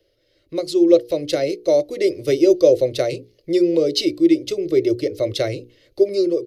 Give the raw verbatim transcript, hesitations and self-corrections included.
Mặc dù luật phòng cháy có quy định về yêu cầu phòng cháy, nhưng mới chỉ quy định chung về điều kiện phòng cháy, cũng như nội